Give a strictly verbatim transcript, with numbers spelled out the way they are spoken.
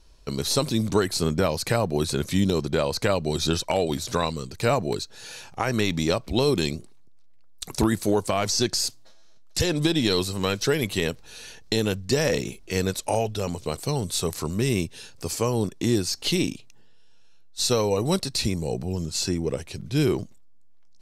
I mean, if something breaks in the Dallas Cowboys, and if you know the Dallas Cowboys, there's always drama in the Cowboys. I may be uploading three, four, five, six, ten videos of my training camp in a day, and it's all done with my phone. So for me, the phone is key. So I went to T-Mobile and to see what I could do.